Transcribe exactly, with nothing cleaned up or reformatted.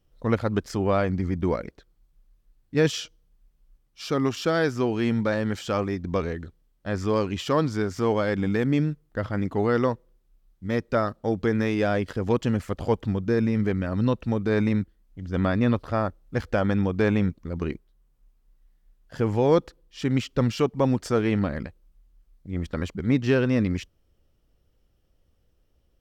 כל אחד בצורה אינדיבידואלית. יש שלושה אזורים בהם אפשר להתברג. האזור הראשון זה אזור ה-אל אל אמים, ככה אני קורא לו. מטה, OpenAI, חברות שמפתחות מודלים ומאמנות מודלים. אם זה מעניין אותך, לך תאמן מודלים לבריאות. חברות שמשתמשות במוצרים האלה. אני משתמש במידג'רני, אני משתמש...